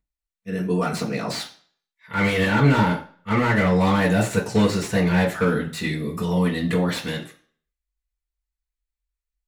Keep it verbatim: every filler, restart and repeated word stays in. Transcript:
and then move on to something else. I mean, I'm not I'm not gonna lie, that's the closest thing I've heard to a glowing endorsement.